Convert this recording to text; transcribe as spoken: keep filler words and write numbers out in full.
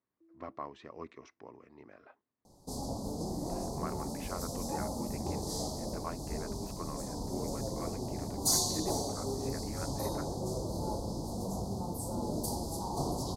Vapaus- ja oikeuspuolueen nimellä. Marwan Bishara toteaa kuitenkin, että vaikkeivät uskonnolliset puolueet allekirjoita kaikkia demokraattisia ihanteita,